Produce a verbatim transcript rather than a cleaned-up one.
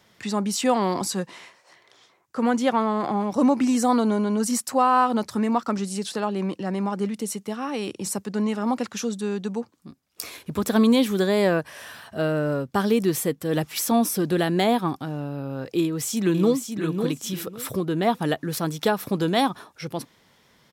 plus ambitieux en se... Comment dire, en, en remobilisant nos, nos, nos histoires, notre mémoire, comme je disais tout à l'heure, les, la mémoire des luttes, et cetera. Et, et ça peut donner vraiment quelque chose de, de beau. Et pour terminer, je voudrais euh, euh, parler de cette, la puissance de la mer euh, et aussi le et nom, aussi le, le nom collectif le nom. Front de mer, enfin, la, le syndicat Front de mer. Je pense